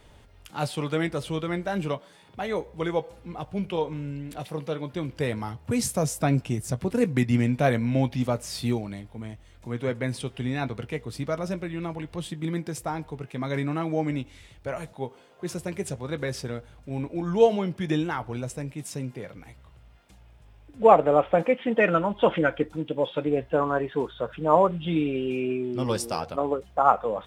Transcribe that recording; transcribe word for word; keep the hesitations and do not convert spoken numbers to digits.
Assolutamente, assolutamente Angelo, ma io volevo appunto mh, affrontare con te un tema. Questa stanchezza potrebbe diventare motivazione, come, come tu hai ben sottolineato, perché ecco, si parla sempre di un Napoli possibilmente stanco perché magari non ha uomini, però ecco, questa stanchezza potrebbe essere un, un l'uomo in più del Napoli, la stanchezza interna, ecco. Guarda, la stanchezza interna non so fino a che punto possa diventare una risorsa, fino ad oggi non lo è stata. Non lo è stato,